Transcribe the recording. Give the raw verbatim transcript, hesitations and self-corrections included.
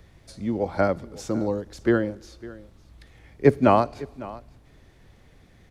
you will have a similar experience. If not,